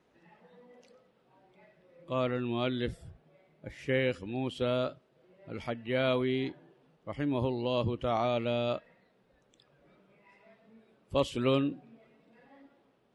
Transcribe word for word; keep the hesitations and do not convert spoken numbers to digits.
قال المؤلف الشيخ موسى الحجاوي رحمه الله تعالى: فصل: